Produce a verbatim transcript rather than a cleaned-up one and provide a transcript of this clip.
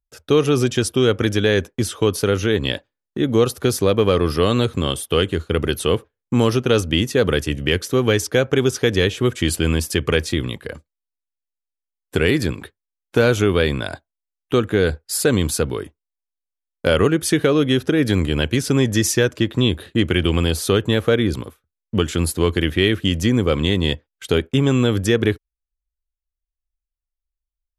тоже зачастую определяет исход сражения, и горстка слабо вооруженных, но стойких храбрецов может разбить и обратить в бегство войска превосходящего в численности противника. Трейдинг — та же война, только с самим собой. О роли психологии в трейдинге написаны десятки книг и придуманы сотни афоризмов. Большинство корифеев едины во мнении, что именно в дебрях